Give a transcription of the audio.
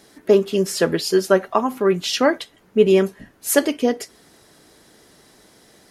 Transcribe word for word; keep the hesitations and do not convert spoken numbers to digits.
banking services like offering short, medium, syndicate